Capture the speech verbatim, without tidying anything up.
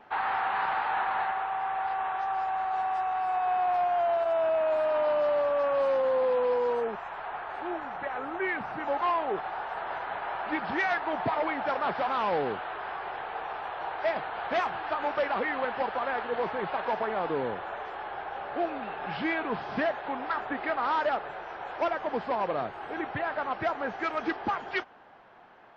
Um belíssimo gol de Diego para o Internacional. É festa no Beira-Rio, em Porto Alegre, você está acompanhando. Um giro seco na pequena área. Olha como sobra. Ele pega na perna esquerda de bate.